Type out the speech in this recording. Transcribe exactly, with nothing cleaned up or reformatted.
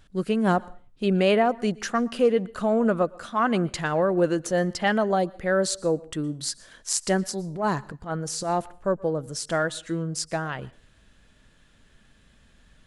Looking up, he made out the truncated cone of a conning tower with its antenna-like periscope tubes stenciled black upon the soft purple of the star-strewn sky.